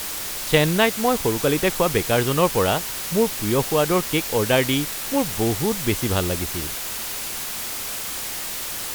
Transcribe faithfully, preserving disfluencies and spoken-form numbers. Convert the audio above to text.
চেন্নাইত মই সৰুকালিতে খোৱা বেকাৰজনৰ পৰা মোৰ প্ৰিয় সোৱাদৰ কে'ক অৰ্ডাৰ দি মোৰ বহুত বেছি ভাল লাগিছিল।